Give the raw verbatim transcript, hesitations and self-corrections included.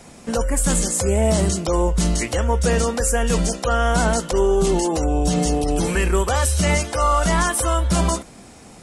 Lo que estás haciendo, te llamo pero me sale ocupado. Tú me robaste el corazón como